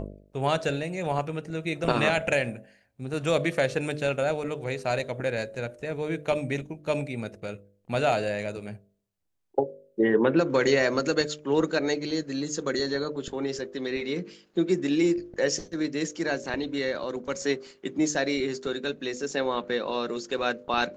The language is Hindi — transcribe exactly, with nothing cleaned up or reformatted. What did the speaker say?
तो वहां चल लेंगे, वहां पे मतलब कि एकदम हाँ नया हाँ। ट्रेंड, मतलब जो अभी फैशन में चल रहा है वो लोग वही सारे कपड़े रहते रखते हैं, वो भी कम, बिल्कुल कम कीमत पर। मजा आ जाएगा तुम्हें। ये मतलब बढ़िया है, मतलब एक्सप्लोर करने के लिए दिल्ली से बढ़िया जगह कुछ हो नहीं सकती मेरे लिए, क्योंकि दिल्ली ऐसे भी देश की राजधानी भी है, और ऊपर से इतनी सारी हिस्टोरिकल प्लेसेस हैं वहाँ पे, और उसके बाद पार्क